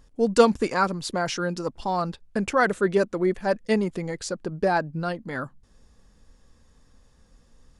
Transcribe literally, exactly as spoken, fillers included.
We'll dump the Atom Smasher into the pond and try to forget that we've had anything except a bad nightmare.